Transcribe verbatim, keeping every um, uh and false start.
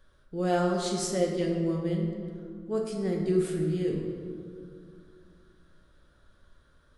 "Well," she said, "young woman, what can I do for you?"